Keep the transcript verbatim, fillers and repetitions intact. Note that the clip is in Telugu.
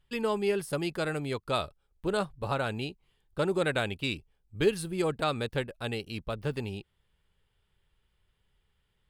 పాలినామియల్ సమీకరణం యొక్క పునఃభారాన్ని కనుగొనడానికి బిర్జ్ వియెటా మెథడ్ అనే ఈ పద్ధతిని